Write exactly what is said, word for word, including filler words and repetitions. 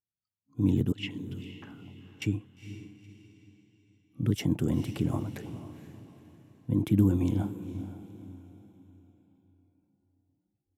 milleduecento, C, duecentoventi chilometri, ventiduemila.